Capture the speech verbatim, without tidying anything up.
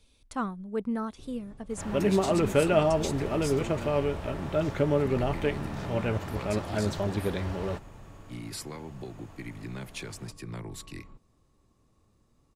Tom would not hear of his Wenn ich mal alle Felder habe und die alle bewirtschaftet habe, dann können wir darüber nachdenken. Oh, der muss einundzwanziger denken, oder? И, слава богу, переведена в частности на русский.